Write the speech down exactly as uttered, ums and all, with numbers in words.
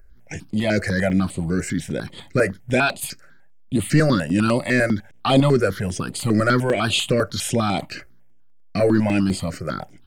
like, yeah, okay, I got enough for groceries today. Like, that's, you're feeling it, you know? And I know what that feels like. So whenever I start to slack, I'll remind myself of that.